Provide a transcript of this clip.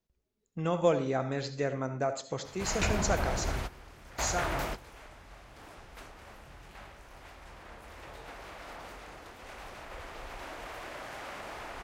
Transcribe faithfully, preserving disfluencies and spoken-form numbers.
No volia més germandats postisses en sa casa. S'acabó.